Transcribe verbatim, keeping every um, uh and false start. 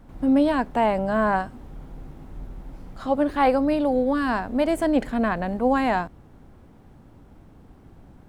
มันไม่อยากแต่งอ่ะเขาเป็นใครก็ไม่รู้อ่ะไม่ได้สนิทขนาดนั้นด้วยอ่ะ